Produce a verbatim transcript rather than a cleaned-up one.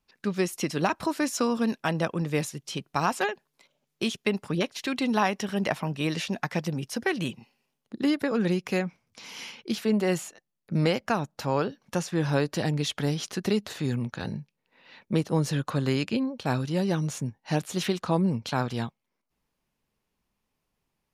Du bist Titularprofessorin an der Universität Basel. Ich bin Projektstudienleiterin der Evangelischen Akademie zu Berlin. Liebe Ulrike, ich finde es mega toll, dass wir heute ein Gespräch zu dritt führen können. Mit unserer Kollegin Claudia Jansen. Herzlich willkommen, Claudia.